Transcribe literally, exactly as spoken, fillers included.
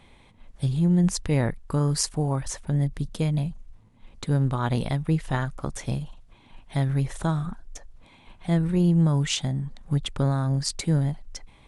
The human spirit goes forth from the beginning to embody every faculty, every thought, every emotion which belongs to it,